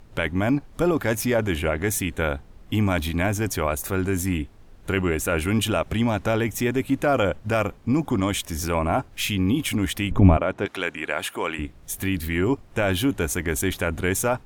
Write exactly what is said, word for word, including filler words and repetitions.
Pac-Man pe locația deja găsită. Imaginează-ți o astfel de zi. Trebuie să ajungi la prima ta lecție de chitară, dar nu cunoști zona și nici nu știi cum arată clădirea școlii. Street View te ajută să găsești adresa